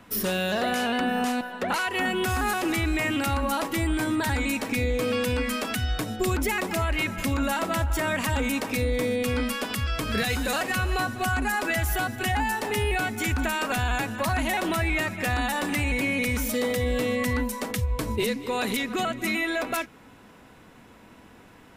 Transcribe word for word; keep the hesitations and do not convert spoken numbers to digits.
अरे नवमी में नवा दिन माई के पूजा करी फूलावा चढ़ाई के राम परवेश प्रेमी अजितावा कहे मैया काली से एक ही गो दिल बट